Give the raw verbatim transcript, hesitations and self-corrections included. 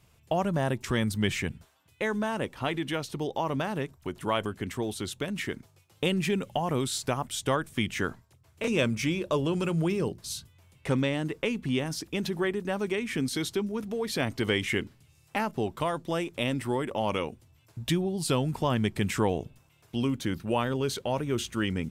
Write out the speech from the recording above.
Automatic transmission. Airmatic height adjustable automatic with driver control suspension. Engine auto stop start feature. A M G aluminum wheels. Command A P S integrated navigation system with voice activation. Apple CarPlay Android Auto. Dual zone climate control. Bluetooth wireless audio streaming